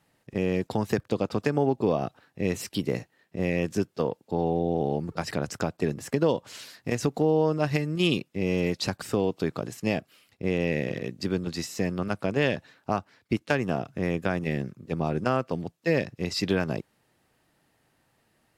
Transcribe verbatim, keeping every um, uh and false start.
えー、コンセプトがとても僕は、えー、好きで、えー、ずっとこう昔から使ってるんですけど、えー、そこら辺に、えー、着想というかですね、えー、自分の実践の中であぴったりな、えー、概念でもあるなと思って、えー、知るらない